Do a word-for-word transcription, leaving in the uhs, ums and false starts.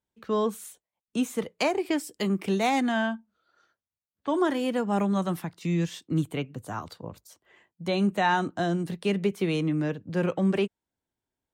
dikwijls is er ergens een kleine, domme reden waarom dat een factuur niet direct betaald wordt. Denk aan een verkeerd B T W-nummer, er ontbreekt